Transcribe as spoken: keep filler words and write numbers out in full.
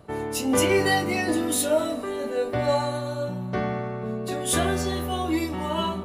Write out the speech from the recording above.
请记得天主说过的话，就算是风雨我